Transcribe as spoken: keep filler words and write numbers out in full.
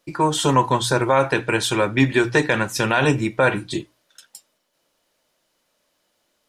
sono conservate presso la Biblioteca Nazionale di Parigi.